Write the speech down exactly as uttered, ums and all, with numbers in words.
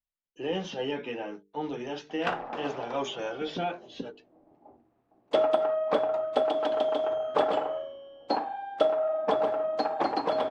Lehen saiakeran ondo idaztea ez da gauza erreza izaten.